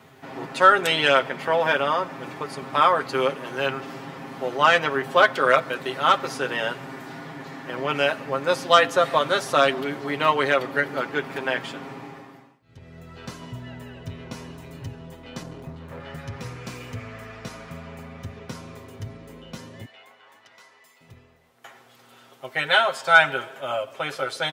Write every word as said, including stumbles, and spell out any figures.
We'll turn the uh, control head on and put some power to it, and then we'll line the reflector up at the opposite end. And when that when this lights up on this side, we, we know we have a, great, a good connection. Okay, now it's time to uh, place our sensor.